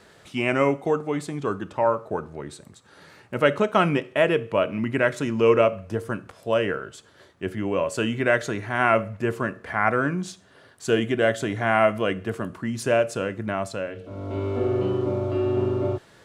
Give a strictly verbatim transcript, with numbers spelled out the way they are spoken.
piano chord voicings or guitar chord voicings. If I click on the edit button, we could actually load up different players, if you will. So you could actually have different patterns. So you could actually have like different presets. So I could now say,